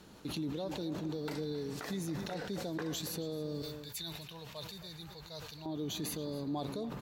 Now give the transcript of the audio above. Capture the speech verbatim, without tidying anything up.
echilibrată din punct de vedere fizic, tactic, am reușit să deținem controlul partidei, din păcate nu am reușit să marcăm.